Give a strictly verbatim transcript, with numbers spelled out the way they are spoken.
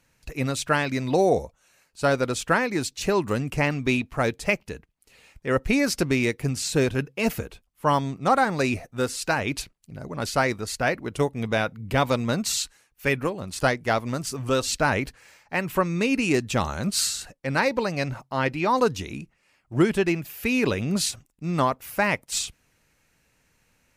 in Australian law so that Australia's children can be protected. There appears to be a concerted effort from not only the state, you know, when I say the state, we're talking about governments, federal and state governments, the state, and from media giants enabling an ideology rooted in feelings, not facts.